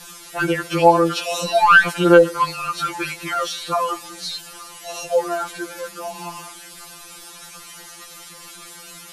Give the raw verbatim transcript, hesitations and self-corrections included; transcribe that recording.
And your daughters follow after their gods, and make your sons follow after their gods.